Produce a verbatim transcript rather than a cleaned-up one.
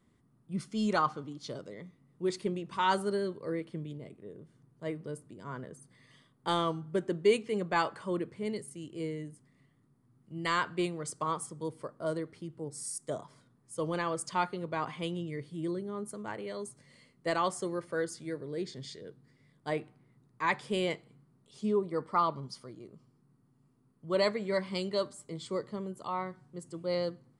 you feed off of each other, which can be positive or it can be negative. Like, let's be honest. Um, but the big thing about codependency is not being responsible for other people's stuff. So when I was talking about hanging your healing on somebody else, that also refers to your relationship. Like, I can't heal your problems for you. Whatever your hangups and shortcomings are, Mister Webb,